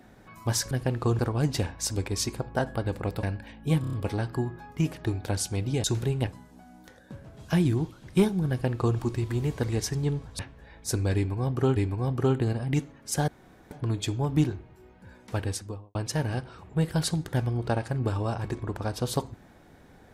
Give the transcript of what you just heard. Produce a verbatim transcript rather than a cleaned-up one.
Mas kenakan gaun berwajah sebagai sikap taat pada protokol yang berlaku di gedung Transmedia Sumringah. Ayu yang mengenakan gaun putih mini terlihat senyum sembari mengobrol dan mengobrol dengan Adit saat menuju mobil. Pada sebuah wawancara, Umi Kalsum pernah mengutarakan bahwa Adit merupakan sosok